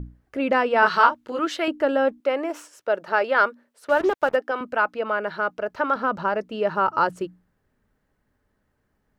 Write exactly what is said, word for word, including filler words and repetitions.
क्रीडायाः पुरुषैकल टेनिस् स्पर्धायां स्वर्णपदकं प्राप्यमानः प्रथमः भारतीयः आसीत्।